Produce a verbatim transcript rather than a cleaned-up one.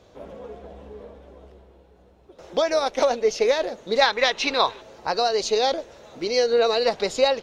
Bueno, acaban de llegar. Mirá, mirá, Chino. Acaban de llegar. Vinieron de una manera especial.